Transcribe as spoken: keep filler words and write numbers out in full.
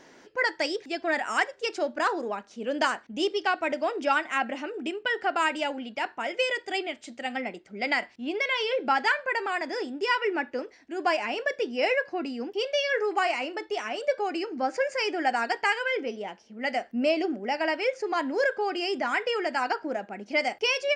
படத்தை இயக்குனர் Aditya Chopra உருவாக்கியிருந்தார். Deepika Padukone, John Abraham, Dimple Kapadia உள்ளிட்ட பல்வேறு திரை நட்சத்திரங்கள் நடித்துள்ளனர். இந்த நிலையில் பதான் படமானது இந்தியாவில் மட்டும் ரூபாய் ஐம்பத்தி ஏழு கோடியும் ஹிந்தியில் ரூபாய் ஐம்பத்தி ஐந்து கோடியும் வசூல் செய்துள்ளதாக தகவல் வெளியாகியுள்ளது. மேலும் உலகளவில் சுமார் நூறு கோடியை தாண்டியுள்ளதாக கூறப்படுகிறது. கேஜிஎஃப்